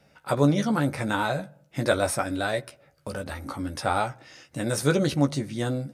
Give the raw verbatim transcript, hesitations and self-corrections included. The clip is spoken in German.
Abonniere meinen Kanal, hinterlasse ein Like oder deinen Kommentar, denn es würde mich motivieren,